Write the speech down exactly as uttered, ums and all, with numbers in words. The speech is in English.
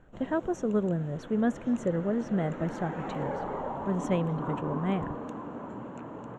To help us a little in this, we must consider what is meant by Socrates, or the same individual man.